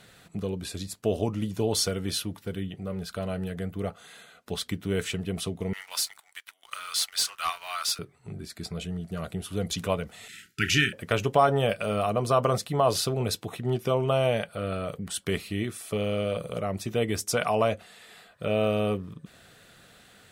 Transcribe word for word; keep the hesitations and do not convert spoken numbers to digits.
dalo by se říct, pohodlí toho servisu, který nám Městská nájemní agentura poskytuje všem těm soukromým vlastníkům bytů, smysl dává. Já se vždycky snažím mít nějakým způsobem příkladem. Takže každopádně Adam Zábranský má za sebou nespochybnitelné úspěchy v rámci té gestce, ale